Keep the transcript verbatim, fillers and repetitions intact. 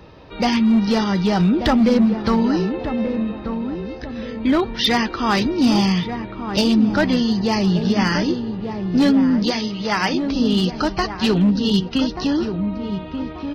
đang dò dẫm trong đêm tối. Lúc ra khỏi nhà, em có đi giày vải, nhưng giày vải thì có tác dụng gì kia chứ?